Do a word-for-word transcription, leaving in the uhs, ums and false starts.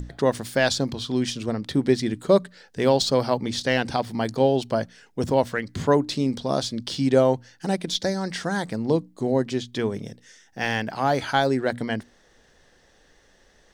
To offer fast, simple solutions when I'm too busy to cook. They also help me stay on top of my goals by with offering Protein Plus and Keto, and I can stay on track and look gorgeous doing it. And I highly recommend